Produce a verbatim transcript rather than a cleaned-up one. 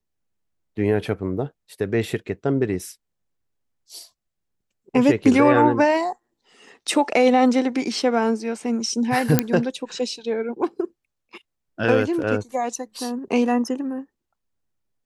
Dünya çapında. İşte beş şirketten biriyiz. Bu Evet şekilde biliyorum yani. ve çok eğlenceli bir işe benziyor senin işin. Her duyduğumda çok şaşırıyorum. Öyle Evet, mi peki evet. gerçekten? Eğlenceli mi?